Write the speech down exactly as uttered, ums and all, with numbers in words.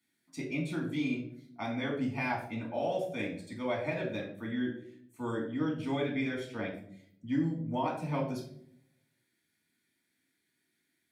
to intervene on their behalf in all things, to go ahead of them for your for your joy to be their strength. You want to help this